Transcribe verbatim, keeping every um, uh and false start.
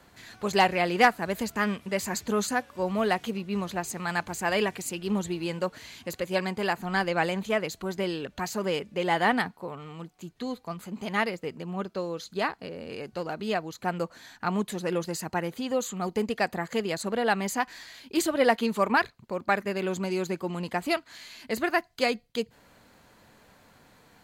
Pues la realidad, a veces tan desastrosa como la que vivimos la semana pasada y la que seguimos viviendo, especialmente en la zona de Valencia después del paso de, de la Dana, con multitud, con centenares de, de muertos ya, eh, todavía buscando a muchos de los desaparecidos, una auténtica tragedia sobre la mesa y sobre la que informar por parte de los medios de comunicación. Es verdad que hay que